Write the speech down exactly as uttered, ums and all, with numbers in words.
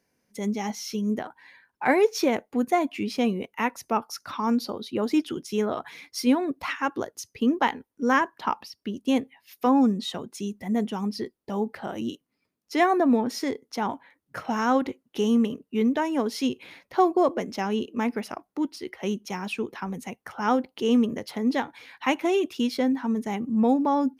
增加新的，而且不再局限于 Xbox consoles 游戏主机了，使用 tablets 平板、laptops 笔电、phone 手机等等装置都可以。这样的模式叫 Cloud Gaming 云端游戏。透过本交易 Microsoft 不只可以加速他们在 Cloud Gaming 的成长，还可以提升他们在 Mobile